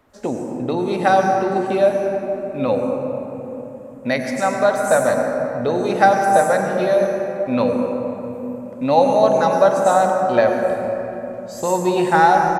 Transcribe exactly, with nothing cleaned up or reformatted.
two. Do we have two here? No. Next number seven. Do we have seven here? No. No more numbers are left. So we have